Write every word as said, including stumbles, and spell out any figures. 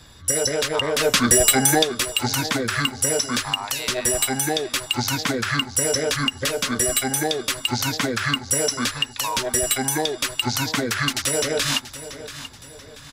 Walk alone, cause it's gon' get bumpy. Walk alone, cause it's gon' get bumpy. Walk alone, cause it's gon' get bumpy. Walk alone, cause it's gon' get bumpy.